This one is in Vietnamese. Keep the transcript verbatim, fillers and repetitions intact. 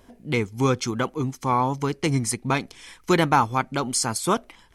để vừa chủ động ứng phó với tình hình dịch bệnh, vừa đảm bảo hoạt động sản xuất,